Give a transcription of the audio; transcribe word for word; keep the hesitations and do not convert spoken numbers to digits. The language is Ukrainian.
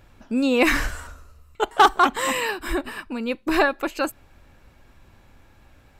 Ні. Мені пощастило.